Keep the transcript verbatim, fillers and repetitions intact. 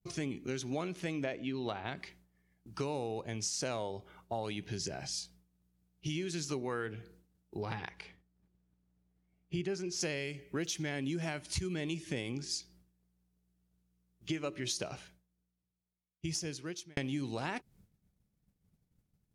thing, there's one thing that you lack. Go and sell all you possess. He uses the word lack. He doesn't say, rich man, you have too many things. Give up your stuff. He says, rich man, you lack.